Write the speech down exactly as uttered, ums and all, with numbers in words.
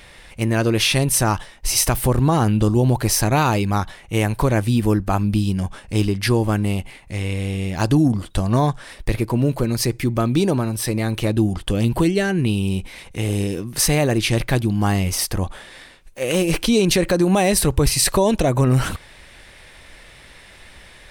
E nell'adolescenza si sta formando l'uomo che sarai, ma è ancora vivo il bambino e il giovane eh, adulto, no? Perché comunque non sei più bambino ma non sei neanche adulto, e in quegli anni eh, sei alla ricerca di un maestro, e chi è in cerca di un maestro poi si scontra con